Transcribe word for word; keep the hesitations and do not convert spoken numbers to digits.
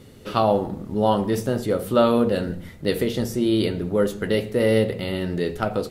how long distance you have flowed and the efficiency and the words predicted and the type of